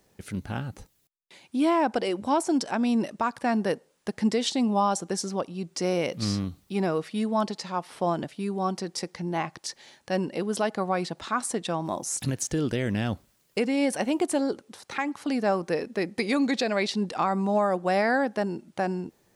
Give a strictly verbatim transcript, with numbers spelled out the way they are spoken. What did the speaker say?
different path. Yeah, but it wasn't, I mean, back then the, the conditioning was that this is what you did. Mm. You know, if you wanted to have fun, if you wanted to connect, then it was like a rite of passage almost. And it's still there now. It is. I think it's a, thankfully though, the, the, the younger generation are more aware than, than